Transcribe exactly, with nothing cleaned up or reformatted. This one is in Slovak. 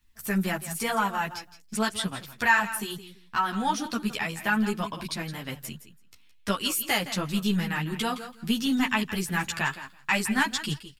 Chcem viac vzdelávať, zlepšovať v práci, ale môžu to byť aj zdanlivo obyčajné veci. To isté, čo vidíme na ľuďoch, vidíme aj pri značkách. Aj značky